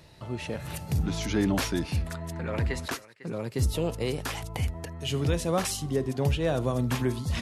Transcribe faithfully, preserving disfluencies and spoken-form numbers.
Ruchef. Le sujet est lancé. Alors la question, alors la question est à la tête. Je voudrais savoir s'il y a des dangers à avoir une double vie.